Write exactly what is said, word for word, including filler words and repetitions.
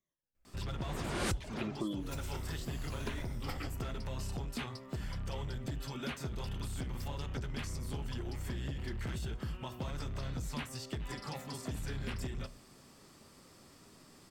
Ich meine Basis und musst deine V-Technik überlegen. Du spielst deine Bass runter, down in die Toilette. Doch du bist überfordert, bitte mixen so wie unfähige Küche. Mach weiter deine Songs, ich geb dir kopflos die Szene, die